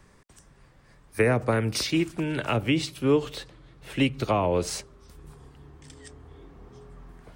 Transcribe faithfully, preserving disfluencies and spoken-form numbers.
Wer beim Cheaten erwischt wird, fliegt raus.